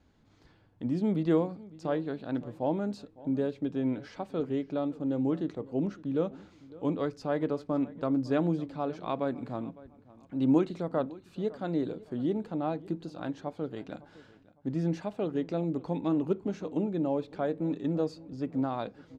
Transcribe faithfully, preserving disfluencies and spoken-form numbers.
In diesem Video zeige ich euch eine Performance, in der ich mit den Shuffle-Reglern von der Multiclock rumspiele und euch zeige, dass man damit sehr musikalisch arbeiten kann. Die Multiclock hat vier Kanäle. Für jeden Kanal gibt es einen Shuffle-Regler. Mit diesen Shuffle-Reglern bekommt man rhythmische Ungenauigkeiten in das Signal.